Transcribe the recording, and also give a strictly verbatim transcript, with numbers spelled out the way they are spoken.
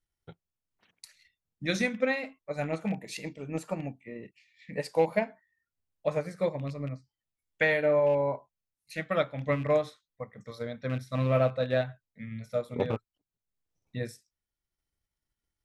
Yo siempre, o sea, no es como que siempre, no es como que escoja, o sea, sí escojo más o menos, pero siempre la compro en Ross, porque pues evidentemente está más barata ya en Estados Unidos. Ajá. Y es,